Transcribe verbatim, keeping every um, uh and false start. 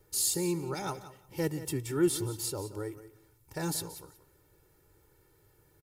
same route headed to Jerusalem to celebrate Passover.